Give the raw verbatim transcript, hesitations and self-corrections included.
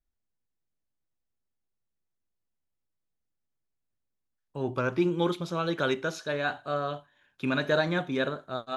Oh, berarti ngurus masalah legalitas kayak eh, gimana caranya biar eh,